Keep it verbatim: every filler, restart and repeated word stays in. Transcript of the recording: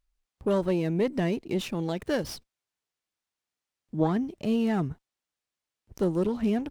twelve a m midnight is shown like this. one a m The little hand